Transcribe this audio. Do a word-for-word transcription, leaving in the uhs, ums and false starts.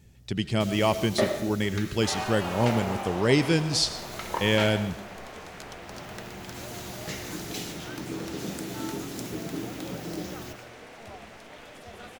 to become the offensive coordinator who replaces Greg Roman with the Ravens. And